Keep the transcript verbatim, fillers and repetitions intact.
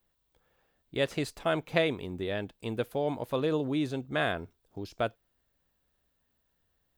Yet his time came in the end, in the form of a little weazened man, who spat